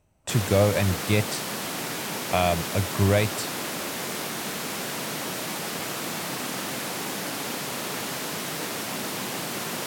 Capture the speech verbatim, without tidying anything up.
to go and get um, a great